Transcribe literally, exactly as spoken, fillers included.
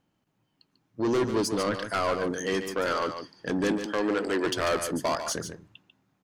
Willard was knocked out in the eighth round and then permanently retired from boxing.